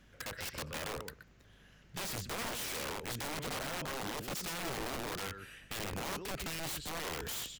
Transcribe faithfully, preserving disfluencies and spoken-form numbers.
texas club dot org. This bonus show is going to be available with its own order and will contain spoilers.